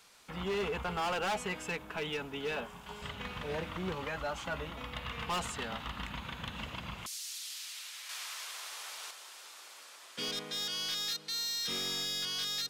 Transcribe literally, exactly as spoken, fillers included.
जी ये तो नाल रह सेक सेक खाई जाती है यार की हो गया दस साल बस यार